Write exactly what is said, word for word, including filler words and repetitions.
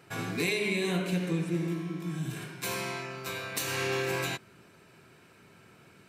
Veia que é por vir